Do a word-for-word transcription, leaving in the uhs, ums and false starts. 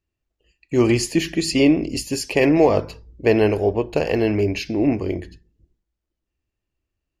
Juristisch gesehen ist es kein Mord, wenn ein Roboter einen Menschen umbringt.